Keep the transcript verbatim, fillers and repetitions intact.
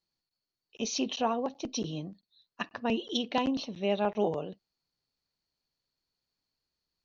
Es i draw at y dyn, ac mai ugain llyfr ar ôl